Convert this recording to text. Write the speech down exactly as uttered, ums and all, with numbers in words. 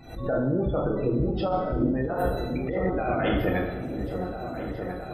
mucha, mucha, pero mucha humedad en la raíz.